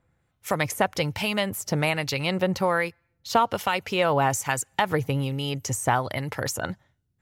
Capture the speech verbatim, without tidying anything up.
From accepting payments to managing inventory, Shopify P O S has everything you need to sell in person.